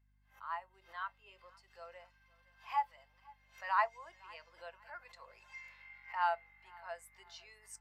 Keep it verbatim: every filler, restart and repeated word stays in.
I would not be able to go to heaven, but I would be able to go to purgatory, um, because the Jews